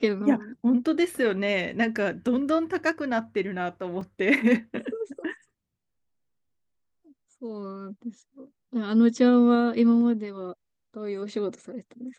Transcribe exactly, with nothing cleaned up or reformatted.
けど。いや、本当ですよね。なんか、どんどん高くなってるなと思って。そうなんですよ。あのちゃんは今まではどういうお仕事されてたんです